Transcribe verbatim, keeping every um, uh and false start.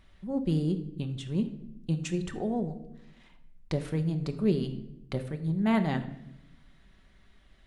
will be injury, injury to all, differing in degree, differing in manner.